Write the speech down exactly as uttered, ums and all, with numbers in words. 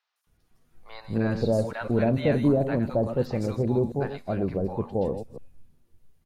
Mientras Uran perdía contacto con ese grupo, al igual que Paul.